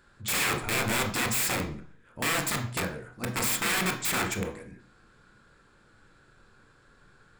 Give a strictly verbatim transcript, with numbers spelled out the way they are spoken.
Everyone did sing, all together, like the scream of church organ.